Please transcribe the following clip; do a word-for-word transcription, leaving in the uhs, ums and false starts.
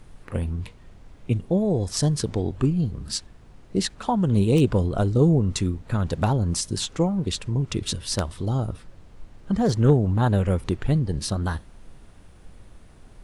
bring in all sensible beings, is commonly able alone to counterbalance the strongest motives of self-love, and has no manner of dependence on that